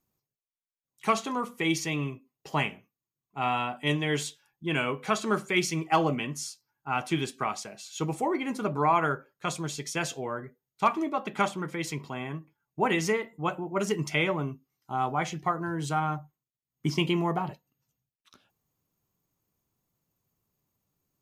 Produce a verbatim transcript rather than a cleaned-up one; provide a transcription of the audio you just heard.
customer-facing plan. Uh, and there's, you know, customer-facing elements uh, to this process. So before we get into the broader customer success org, talk to me about the customer-facing plan. What is it? What what does it entail? And uh, why should partners uh, be thinking more about it?